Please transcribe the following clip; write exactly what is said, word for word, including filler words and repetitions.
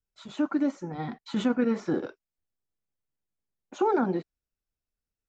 主食ですね。主食です。そうなんです。